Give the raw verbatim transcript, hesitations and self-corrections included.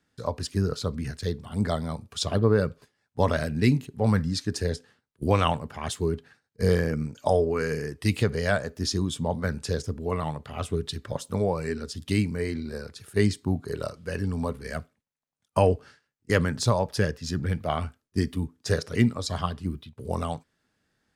og beskeder, som vi har talt mange gange om på Cyberware, hvor der er en link, hvor man lige skal taste brugernavn og password. Øhm, og øh, det kan være, at det ser ud som om, man taster brugernavn og password til PostNord, eller til Gmail, eller til Facebook, eller hvad det nu måtte være. Og jamen, så optager de simpelthen bare det, du taster ind, og så har de jo dit brugernavn.